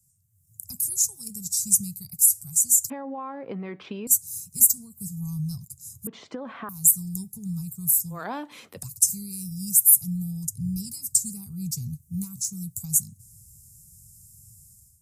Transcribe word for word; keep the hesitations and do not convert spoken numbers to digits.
A crucial way that a cheesemaker expresses terroir in their cheese is to work with raw milk, which still has the local microflora, the bacteria, yeasts, and mold native to that region naturally present.